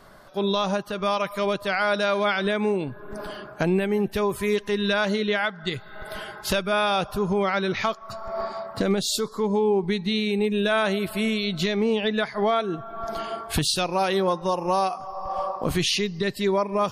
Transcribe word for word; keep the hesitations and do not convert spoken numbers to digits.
اتقوا الله تبارك وتعالى واعلموا أن من توفيق الله لعبده ثباته على الحق، تمسكه بدين الله في جميع الأحوال، في السراء والضراء، وفي الشدة والرخاء.